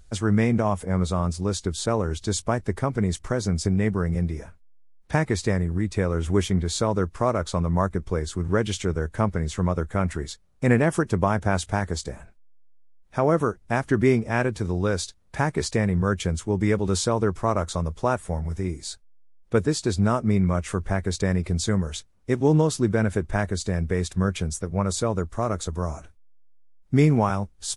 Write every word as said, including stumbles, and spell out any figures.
has remained off Amazon's list of sellers despite the company's presence in neighboring India. Pakistani retailers wishing to sell their products on the marketplace would register their companies from other countries, in an effort to bypass Pakistan. However, after being added to the list, Pakistani merchants will be able to sell their products on the platform with ease. But this does not mean much for Pakistani consumers. It will mostly benefit Pakistan-based merchants that want to sell their products abroad. Meanwhile,